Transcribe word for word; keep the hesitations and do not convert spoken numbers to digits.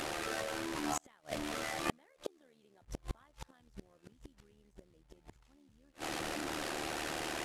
Salad. Americans are eating up to five times more leafy greens than they did twenty years ago.